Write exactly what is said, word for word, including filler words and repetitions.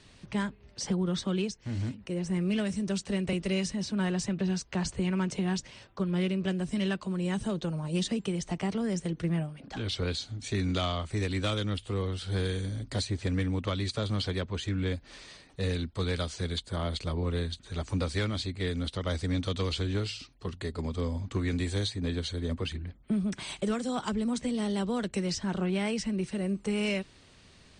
Seguro Solís, uh-huh. que desde mil novecientos treinta y tres es una de las empresas castellano-manchegas con mayor implantación en la comunidad autónoma, y eso hay que destacarlo desde el primer momento. Eso es. Sin la fidelidad de nuestros eh, casi cien mil mutualistas no sería posible el poder hacer estas labores de la Fundación, así que nuestro agradecimiento a todos ellos, porque como tú, tú bien dices, sin ellos sería imposible. Uh-huh. Eduardo, hablemos de la labor que desarrolláis en diferentes